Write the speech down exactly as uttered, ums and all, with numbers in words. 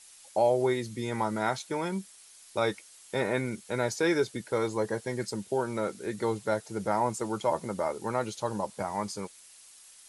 always be in my masculine, like and and and I say this because, like, I think it's important that it goes back to the balance that we're talking about. We're not just talking about balance and